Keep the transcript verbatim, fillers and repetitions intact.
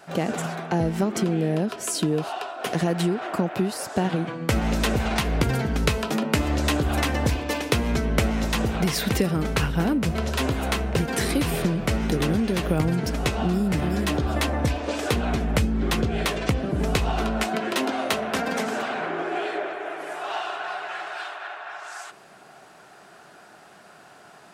quatre à vingt et une heures sur Radio Campus Paris. Des souterrains arabes, des tréfonds de l'underground mine.